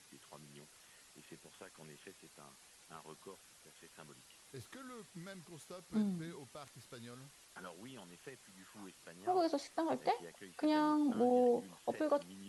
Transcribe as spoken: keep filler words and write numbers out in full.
des trois millions. Et c'est pour ça qu'en effet, c'est un, un record tout à fait symbolique. Est-ce que le même constat peut être fait au parc espagnol? Alors oui, en effet, Puy du Fou espagnol. 한국에서 식당 갈 때 그냥 뭐 어플 같은